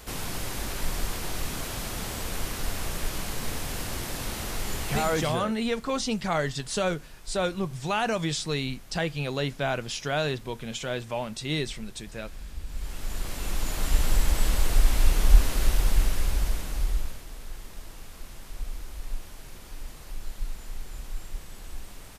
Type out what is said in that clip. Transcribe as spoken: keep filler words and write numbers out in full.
Big John, he of course encouraged it. So, so look, Vlad obviously taking a leaf out of Australia's book and Australia's volunteers from the two thousand.